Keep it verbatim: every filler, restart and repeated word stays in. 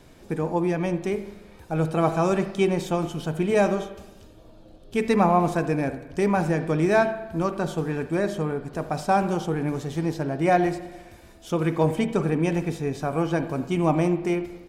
pero obviamente a los trabajadores quiénes son sus afiliados. ¿Qué temas vamos a tener? Temas de actualidad, notas sobre la actualidad, sobre lo que está pasando, sobre negociaciones salariales, sobre conflictos gremiales que se desarrollan continuamente